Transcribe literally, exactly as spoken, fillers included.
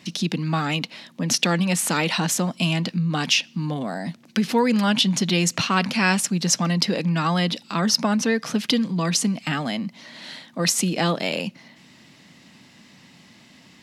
to keep in mind when starting a side hustle, and much more. Before we launch in today's podcast, we just wanted to acknowledge our sponsor, Clifton Larson Allen, or C L A.